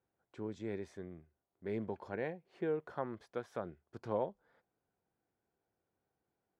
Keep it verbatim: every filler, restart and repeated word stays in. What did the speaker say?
조지 해리슨 메인 보컬의 Here Comes the Sun부터